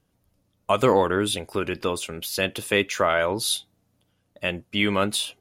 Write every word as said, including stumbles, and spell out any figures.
Other orders included those from Santa Fe Trails and Beaumont,